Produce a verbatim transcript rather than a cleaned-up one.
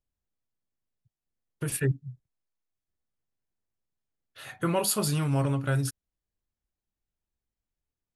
Perfeito. Eu moro sozinho, eu moro na praia.